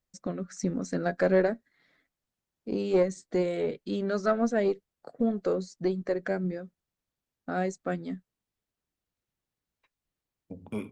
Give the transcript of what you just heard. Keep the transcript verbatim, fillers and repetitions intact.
nos conocimos en la carrera y este, y nos vamos a ir juntos de intercambio a España.